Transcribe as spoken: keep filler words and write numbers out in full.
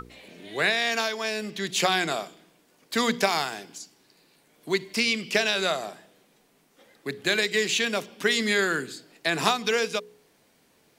When I went to China two times with Team Canada, with delegation of premiers and hundreds of